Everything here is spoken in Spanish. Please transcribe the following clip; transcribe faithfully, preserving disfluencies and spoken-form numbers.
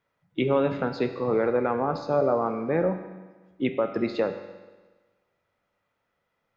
hijo de Francisco Javier de la Maza Lavandero y Patricia